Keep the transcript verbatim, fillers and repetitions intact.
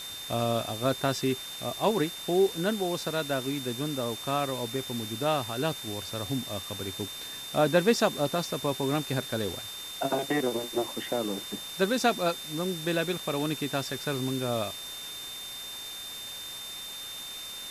هغه تاسې اورئ، خو نن به ورسره د هغوی د ژوند او کار او بیا په موجوده حالاتو ورسره هم خبرې کوو. درویش صاحب تاسو ته په پروګرام کې هر کلی وایي. ډېره مننه، خوشحاله اوسئ. درویش صاحب زموږ بېلابېل خپرونې کې تاسو اکثر زموږ